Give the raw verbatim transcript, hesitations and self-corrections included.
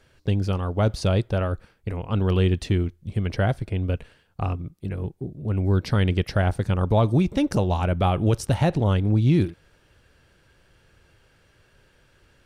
things on our website that are, you know, unrelated to human trafficking. But, um, you know, when we're trying to get traffic on our blog, we think a lot about what's the headline we use.